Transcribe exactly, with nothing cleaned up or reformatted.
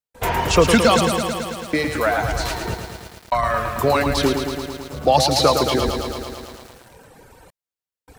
So two thousand fifteen draft are going to Boston Celtics.